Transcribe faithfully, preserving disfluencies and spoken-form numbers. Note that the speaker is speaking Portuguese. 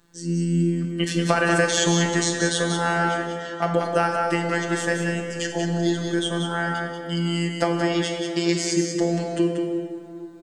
Enfim, várias versões desse personagem, abordar temas diferentes com o mesmo personagem, e talvez esse ponto